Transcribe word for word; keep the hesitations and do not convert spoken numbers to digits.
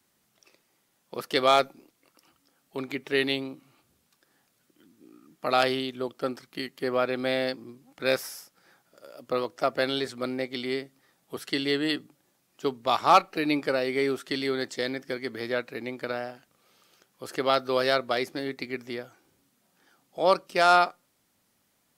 उसके बाद उनकी ट्रेनिंग, पढ़ाई, लोकतंत्र की के बारे में, प्रेस प्रवक्ता, पैनलिस्ट बनने के लिए, उसके लिए भी जो बाहर ट्रेनिंग कराई गई उसके लिए उन्हें चयनित करके भेजा, ट्रेनिंग कराया। उसके बाद दो हज़ार बाईस में भी टिकट दिया। और क्या